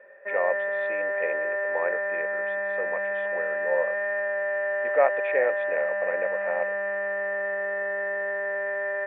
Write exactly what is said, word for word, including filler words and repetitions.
jobs of scene painting at the minor theaters in so much as Square Yard. You've got the chance now, but I never had it.